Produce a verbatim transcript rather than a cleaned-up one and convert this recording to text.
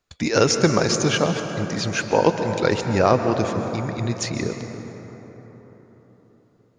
Die erste Meisterschaft in diesem Sport im gleichen Jahr wurde von ihm initiiert.